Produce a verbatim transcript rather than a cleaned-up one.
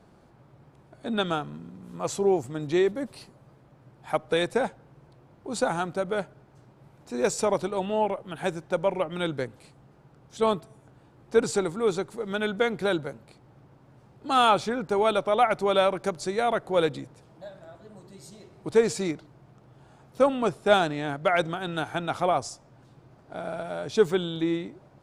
إنما مصروف من جيبك حطيته وساهمت به، تيسرت الأمور من حيث التبرع من البنك. شلون ترسل فلوسك من البنك للبنك، ما شلت ولا طلعت ولا ركبت سيارك ولا جيت. نعم عظيم وتيسير وتيسير. ثم الثانية بعد ما ان حنا خلاص آه شوف اللي